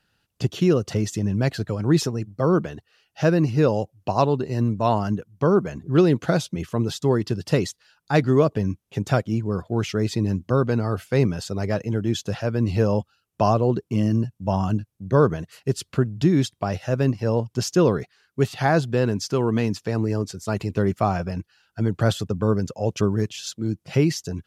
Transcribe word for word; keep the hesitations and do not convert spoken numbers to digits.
tequila tasting in Mexico, and recently bourbon. Heaven Hill bottled in bond bourbon really impressed me from the story to the taste. I grew up in Kentucky where horse racing and bourbon are famous, and I got introduced to Heaven Hill bottled in bond bourbon. It's produced by Heaven Hill Distillery, which has been and still remains family owned since nineteen thirty-five. And I'm impressed with the bourbon's ultra rich, smooth taste and